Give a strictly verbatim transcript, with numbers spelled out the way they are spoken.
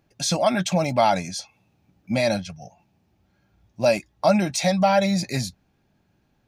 So under twenty bodies, manageable. Like under ten bodies is